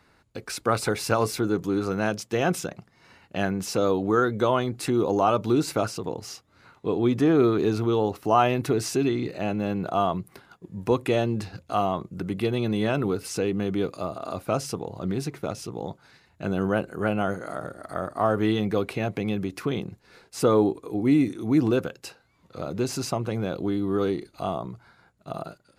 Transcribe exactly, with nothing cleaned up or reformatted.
express ourselves through the blues, and that's dancing. And so we're going to a lot of blues festivals. What we do is we'll fly into a city and then um, bookend um, the beginning and the end with, say, maybe a, a festival, a music festival, and then rent rent our, our, our R V and go camping in between. So we we live it. Uh, this is something that we really um, uh,